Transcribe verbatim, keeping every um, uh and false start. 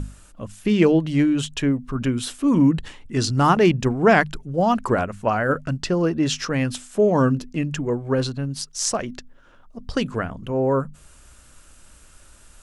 A field used to produce food is not a direct want gratifier until it is transformed into a residence site, a playground, or